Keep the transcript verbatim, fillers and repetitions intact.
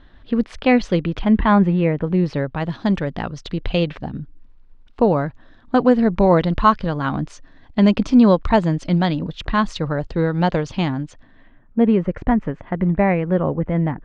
He would scarcely be ten pounds a year the loser by the hundred that was to be paid for them. For, what with her board and pocket allowance, and the continual presents in money which passed to her through her mother's hands, Lydia's expenses had been very little within that